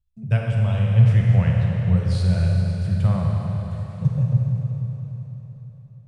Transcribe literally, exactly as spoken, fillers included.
That was my entry point, was uh, through Tom.